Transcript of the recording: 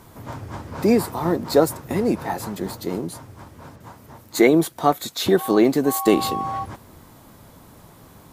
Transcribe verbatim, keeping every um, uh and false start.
These aren't just any passengers, James. James puffed cheerfully into the station.